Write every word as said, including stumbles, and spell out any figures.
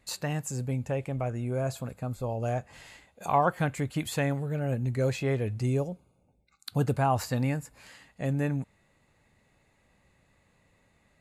stance is being taken by the U S when it comes to all that. Our country keeps saying we're going to negotiate a deal with the Palestinians, and then